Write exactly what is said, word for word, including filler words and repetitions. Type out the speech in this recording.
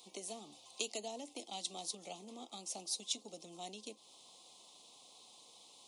इंतजाम। एक अदालत ने आज माजूल रहनुमा आंग सान सूची को बदनवानी के